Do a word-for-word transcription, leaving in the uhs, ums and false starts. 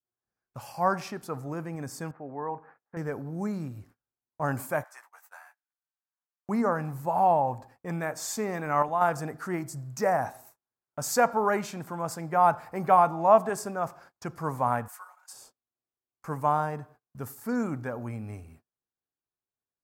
The hardships of living in a sinful world say that we are infected with that. We are involved in that sin in our lives, and it creates death, a separation from us and God. And God loved us enough to provide for us, provide the food that we need.